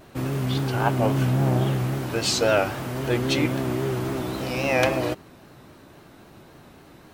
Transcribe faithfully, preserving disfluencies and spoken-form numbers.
top of this uh, big Jeep, and